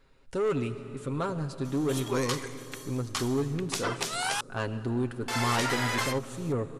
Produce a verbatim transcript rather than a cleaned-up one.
Thirdly, if a man has to do any work, he must do it himself and do it with might and without fear.